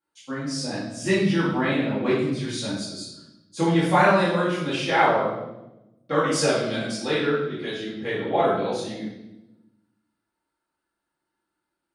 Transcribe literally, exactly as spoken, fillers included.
Spring scent zings your brain and awakens your senses. So when you finally emerge from the shower, thirty-seven minutes later, because you paid the water bill, so you